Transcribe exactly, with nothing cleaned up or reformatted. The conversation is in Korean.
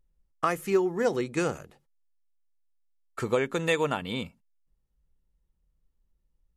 I feel really good. 그걸 끝내고 나니